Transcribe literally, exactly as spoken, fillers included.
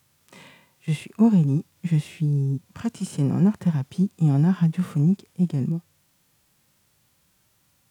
Je suis Aurélie, je suis praticienne en art-thérapie et en art radiophonique également.